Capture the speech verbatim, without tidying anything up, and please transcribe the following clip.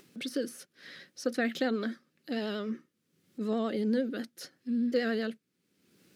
Precis. Så att verkligen eh, vara i nuet. Mm. Det har hjälpt